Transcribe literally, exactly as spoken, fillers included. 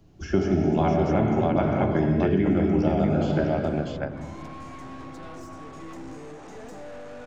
Això singular de Frankfurt va que integri una posada en escena.